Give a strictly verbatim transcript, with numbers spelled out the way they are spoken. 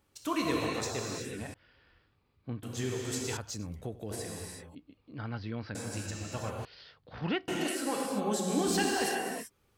一人で渡してるんですよね。ほんとじゅうろく、なな、はちの高校生をななじゅうよんさいのおじいちゃんが。だからこれってすごい、もう申し訳ないです。